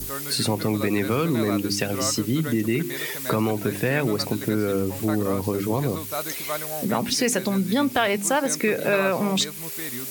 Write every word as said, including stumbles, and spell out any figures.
que ce soit en tant que bénévole ou même de service civique, d'aider? Comment on peut faire? Où est-ce qu'on peut euh, vous euh, rejoindre? Ben, en plus, ça tombe bien de parler de ça parce que euh, on,